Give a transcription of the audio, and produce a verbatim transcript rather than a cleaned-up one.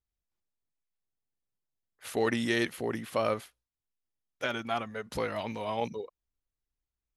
forty-eight, forty-five. That is not a mid player. I don't know. I don't know.